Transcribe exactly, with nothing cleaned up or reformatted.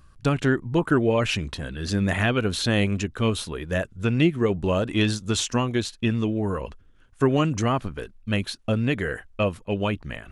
Doctor Booker Washington is in the habit of saying jocosely that the Negro blood is the strongest in the world, for one drop of it makes a nigger of a white man.